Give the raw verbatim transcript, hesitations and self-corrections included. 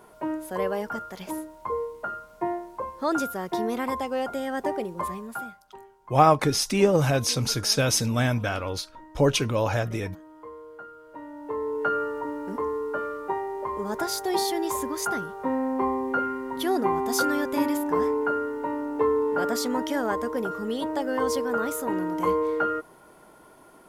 それは良かったです。本日は決められたご予定は特にございません。While Castile had some success in land battles, Portugal had the... 私と一緒に過ごしたい？今日の私の予定ですか？私も今日は特に込み入ったご用事がないそうなので。